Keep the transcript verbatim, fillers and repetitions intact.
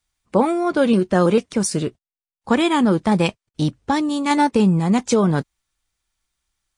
盆踊り歌を列挙する。これらの歌で一般に ななてんなな 丁の